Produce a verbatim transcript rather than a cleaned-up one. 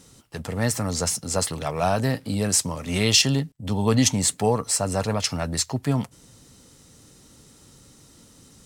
To je prvenstveno zasluga vlade jer smo riješili dugogodišnji spor sa Zagrebačkom nadbiskupijom